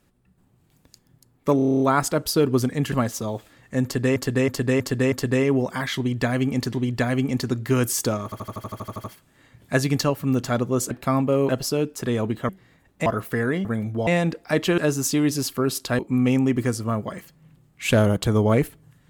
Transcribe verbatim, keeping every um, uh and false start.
The last episode was an intro to myself, and today, today, today, today, today, we'll actually be diving into, we'll be diving into the good stuff. As you can tell from the title of this combo episode, today I'll be covering Water Fairy, and I chose as the series' first type mainly because of my wife. Shout out to the wife.